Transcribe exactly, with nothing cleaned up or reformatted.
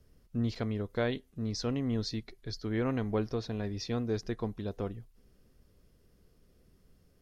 Ni Jamiroquai ni Sony Music estuvieron envueltos en la edición de este compilatorio.